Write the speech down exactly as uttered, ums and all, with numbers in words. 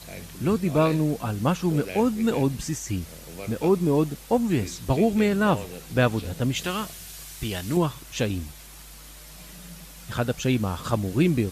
לא דיברנו על משהו מאוד מאוד בסיסי, מאוד מאוד obvious, ברור מאליו, בעבודת המשטרה, פענוח פשעים. אחד הפשעים החמורים ביותר